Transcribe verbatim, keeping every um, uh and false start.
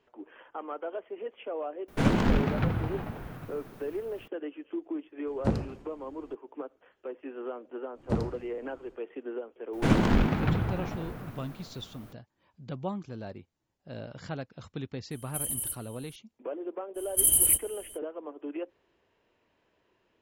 اما دغه هیڅ شواهد دلیل نشته چې څوک وایي چې یو جذبه مامور د حکومت پیسې د ځان د ځان سره وړلې یا نغدې پیسې د ځان سره وړلې. چې شو بانکي سیستم ته د بانک له لارې خلک خپلې پیسې بهر انتقالولی شي؟ بله د بانک د لارې مشکل نشته، دغه محدودیت